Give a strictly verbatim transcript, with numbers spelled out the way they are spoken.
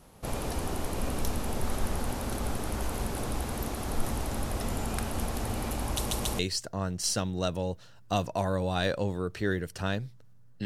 Based on some level of R O I over a period of time.